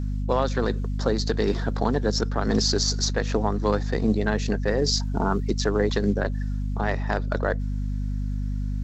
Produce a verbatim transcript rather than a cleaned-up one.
Well, I was really pleased to be appointed as the Prime Minister's Special Envoy for Indian Ocean Affairs. Um, it's a region that I have a great